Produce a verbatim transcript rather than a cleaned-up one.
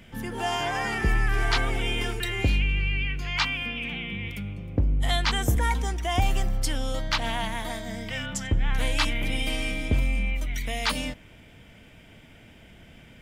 And there's nothing they can do about it, baby, baby.